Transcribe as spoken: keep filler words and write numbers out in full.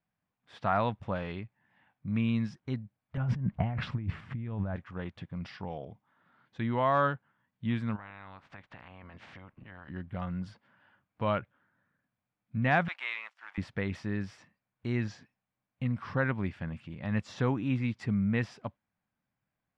style of play means it doesn't actually feel that great to control. So you are using the right analytics to aim and shoot your, your guns, but navigating through these spaces is incredibly finicky, and it's so easy to miss a